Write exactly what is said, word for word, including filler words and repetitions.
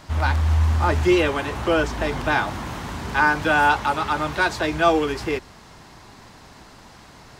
that idea when it first came about, and, uh, and, and I'm glad to say Noel is here.